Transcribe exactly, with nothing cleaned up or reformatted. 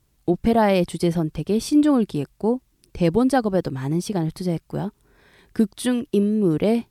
오페라의 주제 선택에 신중을 기했고 대본 작업에도 많은 시간을 투자했고요. 극중 인물의